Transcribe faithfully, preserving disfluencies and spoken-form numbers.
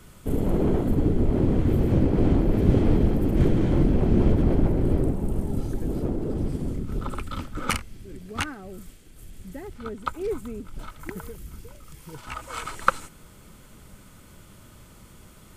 Wow, that was easy.